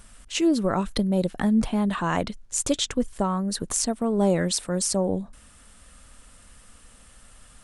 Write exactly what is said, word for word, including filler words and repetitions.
Shoes were often made of untanned hide, stitched with thongs with several layers for a sole.